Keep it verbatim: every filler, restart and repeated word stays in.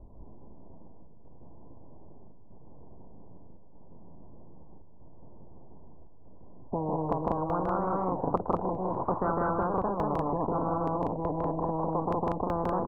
O sea, una cosa también es que